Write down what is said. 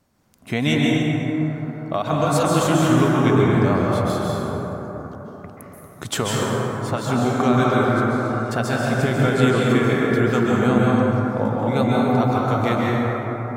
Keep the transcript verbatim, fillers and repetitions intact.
괜히 어, 한번 사무실 둘러보게 됩니다. 그쵸? 사실 못 가는 자세한 디테일까지 이렇게 들여다보면 어, 우리가 뭐 다 각각의